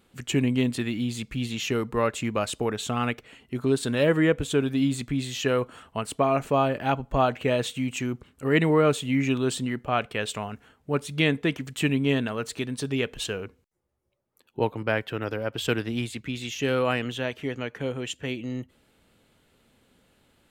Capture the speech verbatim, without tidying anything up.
for tuning in to the Easy Peasy Show, brought to you by Sportasonic. You can listen to every episode of the Easy Peasy Show on Spotify, Apple Podcasts, YouTube, or anywhere else you usually listen to your podcast on. Once again, thank you for tuning in. Now let's get into the episode. Welcome back to another episode of the Easy Peasy Show. I am Zach here with my co-host Peyton.